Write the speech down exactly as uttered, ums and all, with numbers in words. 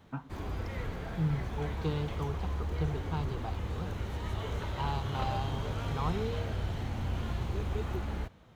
Ừm, OK, tôi chắc rủ thêm được hai người bạn nữa. À, mà nói